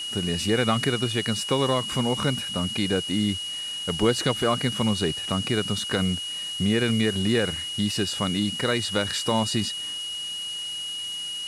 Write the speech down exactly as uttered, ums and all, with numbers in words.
te lees. Here, dankie dat ons weer kan stil raak vanoggend. Dankie dat u 'n boodskap vir elkeen van ons het. Dankie dat ons kan meer en meer leer, Jesus, van u kruiswegstasies.